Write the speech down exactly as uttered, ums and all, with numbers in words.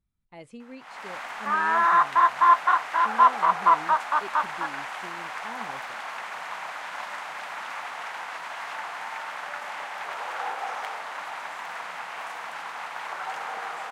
As he reached it a mile high, knowing who it could be seemed almost like.